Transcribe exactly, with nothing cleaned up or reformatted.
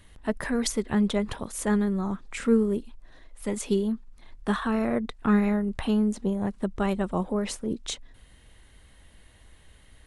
"A cursed ungentle son-in-law, truly," says he. "The hard iron pains me like the bite of a horse-leech."